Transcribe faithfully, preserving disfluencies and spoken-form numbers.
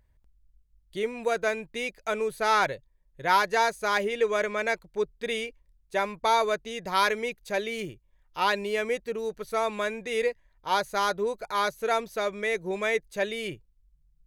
किंवदन्तीक अनुसार राजा साहिल वर्मनक पुत्री चम्पावती धार्मिक छलीह आ नियमित रूपसँ मन्दिर आ साधुक आश्रम सबमे घुमैत छलीह।